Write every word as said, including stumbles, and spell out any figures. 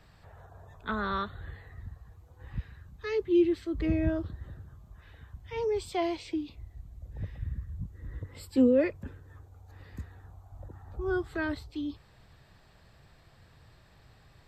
Aw. Hi, beautiful girl. Hi, Miss Sassy. Stuart. Hello, Frosty.